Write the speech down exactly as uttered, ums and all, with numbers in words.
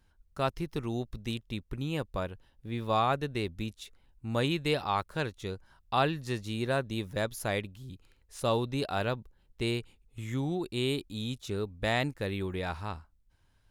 कथत रूप दी टिप्पणियें पर विवाद दे बिच्च मेई दे आखर च अल जजीरा दी वैबसाइट गी सऊदी अरब ते यू ए ई च बैन करी ओड़ेआ हा।